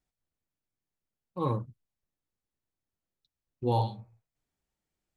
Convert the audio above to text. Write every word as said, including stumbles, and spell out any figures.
嗯，我